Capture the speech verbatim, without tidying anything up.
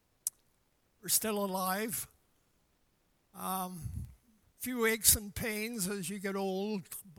We're still alive. Um, few aches and pains as you get old,